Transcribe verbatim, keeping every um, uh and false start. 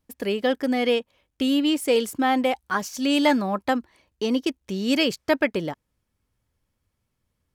സ്ത്രീകൾക്ക് നേരെ ടി.വി. സെയിൽസ്മാന്റെ അശ്ലീല നോട്ടം എനിക്ക് തീരെ ഇഷ്ടപ്പെട്ടില്ല.